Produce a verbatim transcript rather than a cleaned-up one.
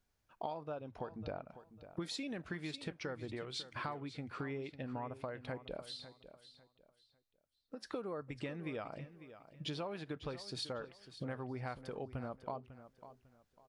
all of that important data. We've seen in previous TipJar videos how we can create and modify type defs. Let's go to our Begin V I, which is always a good place to start whenever we have to open up